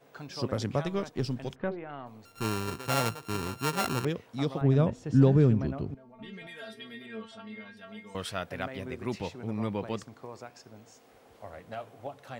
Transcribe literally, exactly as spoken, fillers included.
súper simpáticos, y es un podcast que cada vez que llega lo veo, y ojo, cuidado, lo veo en YouTube. Bienvenidas, bienvenidos amigas y amigos a Terapia de Grupo, un nuevo podcast.